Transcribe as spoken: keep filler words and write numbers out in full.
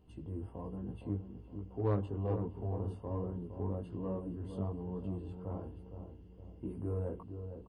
What you do, Father, and that you pour out your love upon us, Father, and you pour out your love of your Son, the Lord Jesus Christ. Be it good.